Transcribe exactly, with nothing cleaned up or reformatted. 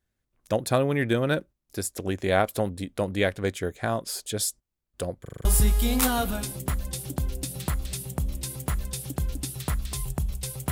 Don't tell me when you're doing it. Just delete the apps. Don't de don't deactivate your accounts. Just don't. Seeking